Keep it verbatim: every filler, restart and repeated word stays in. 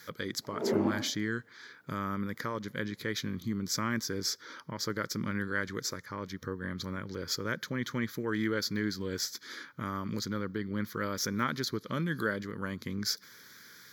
up eight spots from last year. Um, and the College of Education and Human Sciences also got some undergraduate psychology programs on that list. So that twenty twenty-four U S News list um, was another big win for us, and not just with undergraduate rankings.